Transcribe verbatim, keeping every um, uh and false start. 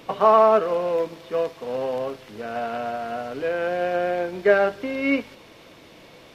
Harom csak az jelengeti,